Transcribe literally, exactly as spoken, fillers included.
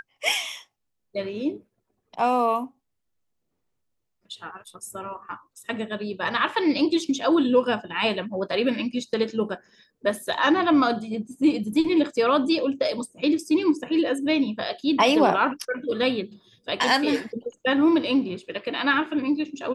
جرين. اه مش عارفة الصراحة، بس حاجة غريبة. أنا عارفة إن الإنجليش مش أول لغة في العالم، هو تقريبا الإنجليش تالت لغة. بس أنا لما اديتي- اديتيني الاختيارات دي قلت مستحيل الصيني ومستحيل الأسباني، فأكيد ايوه. والعربي برضه قليل، فأكيد في انا بالنسبة لهم الإنجليش، لكن أنا عارفة إن الإنجليش مش أول